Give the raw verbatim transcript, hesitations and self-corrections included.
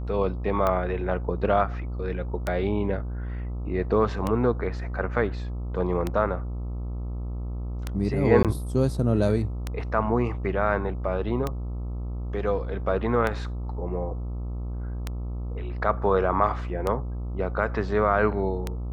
todo el tema del narcotráfico, de la cocaína y de todo ese mundo que es Scarface, Tony Montana. Mirá si bien vos, yo esa no la vi. Está muy inspirada en El Padrino, pero El Padrino es como el capo de la mafia, ¿no? Y acá te lleva a algo